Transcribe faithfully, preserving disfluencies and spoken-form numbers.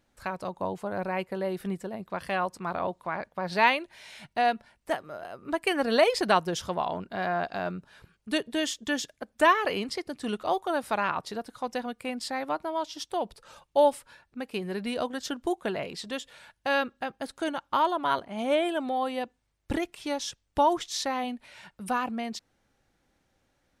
Het gaat ook over een rijker leven, niet alleen qua geld, maar ook qua, qua zijn. Um, de, mijn kinderen lezen dat dus gewoon. Uh, um, de, dus, dus daarin zit natuurlijk ook al een verhaaltje. Dat ik gewoon tegen mijn kind zei, wat nou als je stopt? Of mijn kinderen die ook dit soort boeken lezen. Dus um, um, het kunnen allemaal hele mooie prikjes, posts zijn waar mensen